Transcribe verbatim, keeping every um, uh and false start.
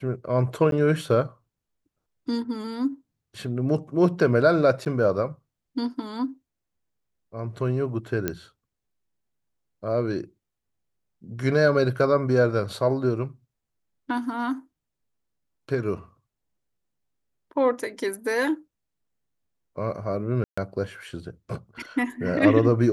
Şimdi Antonio'ysa Hı hı. şimdi mu- muhtemelen Latin bir adam. Hı hı. Antonio Guterres. Abi Güney Amerika'dan bir yerden sallıyorum. Aha. Peru. Portekiz'de. Aa, harbi mi? Yaklaşmışız ya. Yani arada bir